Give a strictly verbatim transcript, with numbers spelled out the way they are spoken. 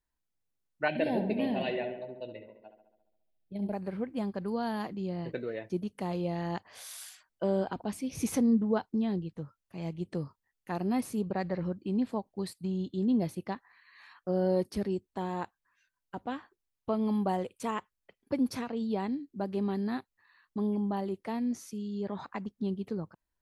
Iya, Brotherhood deh kalau bener. salah yang nonton deh. Kalau salah. Yang Brotherhood yang kedua dia. Yang kedua ya. Jadi kayak eh, apa sih season dua-nya gitu. Kayak gitu. Karena si Brotherhood ini fokus di ini enggak sih Kak? Eh, cerita apa? Pengembali ca- pencarian bagaimana mengembalikan si roh adiknya gitu loh Kak.